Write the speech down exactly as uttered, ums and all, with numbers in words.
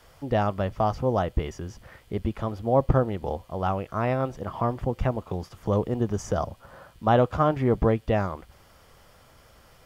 down by phospholipases, it becomes more permeable, allowing ions and harmful chemicals to flow into the cell. Mitochondria break down